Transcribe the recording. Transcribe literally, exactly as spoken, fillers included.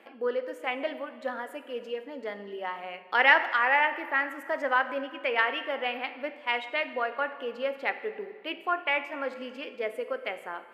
बोले तो सैंडलवुड, जहां से केजीएफ ने जन्म लिया है। और अब आरआरआर के फैंस उसका जवाब देने की तैयारी कर रहे हैं with hashtag boycott KGF chapter two. Tit for tat समझ लीजिए, जैसे को तैसा।